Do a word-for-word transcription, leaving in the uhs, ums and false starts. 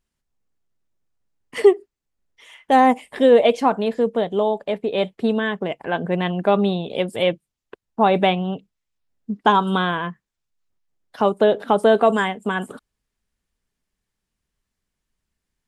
ได้คือเอ็กช็อตนี้คือเปิดโลก เอฟ พี เอส พี่มากเลยหลังคืนนั้นก็มี เอฟ เอฟ Point Blank ตามมาเคาน์เตอร์เคาน์เตอร์ก็มามา